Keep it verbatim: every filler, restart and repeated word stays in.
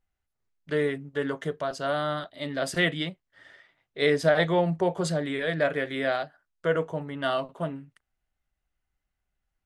de, de lo que pasa en la serie. Es algo un poco salido de la realidad, pero combinado con,